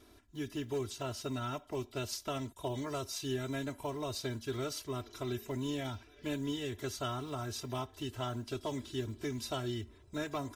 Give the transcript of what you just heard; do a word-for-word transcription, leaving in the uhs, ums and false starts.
อยู่ที่โบสถ์ศาสนาโปรเตสแตนต์ของรัสเซียในนครลอสแอนเจลิสรัฐแคลิฟอร์เนียแม้นมีเอกสารหลายฉบับที่ท่านจะต้องเขียนเติมใส่ในบาง